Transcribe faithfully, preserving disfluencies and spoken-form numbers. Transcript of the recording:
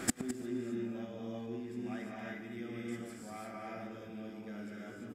Please leave a like that video and subscribe. I don't know what you guys have.